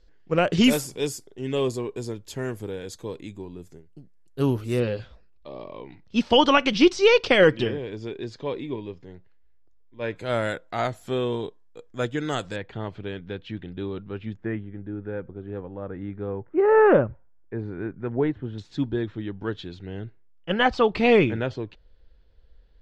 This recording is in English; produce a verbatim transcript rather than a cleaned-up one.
When I he That's, it's you know it's a it's a term for that. It's called ego lifting. Oh yeah. Um, he folded like a G T A character. Yeah, it's a, it's called ego lifting. Like, all right, I feel like you're not that confident that you can do it, but you think you can do that because you have a lot of ego. Yeah. Is it, the weight was just too big for your britches, man. And that's okay. And that's okay.